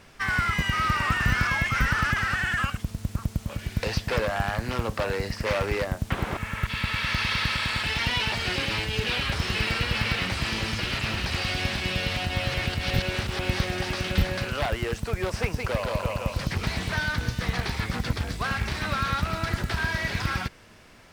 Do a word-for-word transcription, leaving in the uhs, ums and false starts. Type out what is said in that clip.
Espera, no lo pares todavía. Radio Estudio cinco.